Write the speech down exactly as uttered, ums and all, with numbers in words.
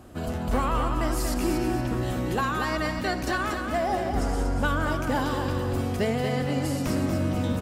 Promise keep light in the darkness, my God, there is